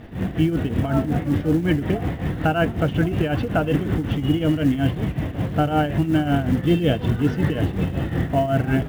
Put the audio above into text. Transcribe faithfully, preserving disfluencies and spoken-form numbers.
পিওতে শোরুমে ঢুকে তারা কাস্টাডিতে আছে, তাদেরকে খুব শীঘ্রই আমরা নিয়ে আসবো। তারা এখন জেলে আছে, জেসিতে আছে। আর